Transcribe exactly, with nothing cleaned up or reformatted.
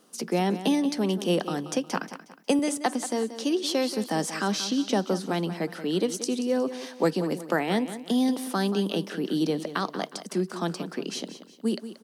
Instagram, and twenty K on TikTok. In this episode, Kitty shares with us how she juggles running her creative studio, working with brands, and finding a creative outlet through content creation. We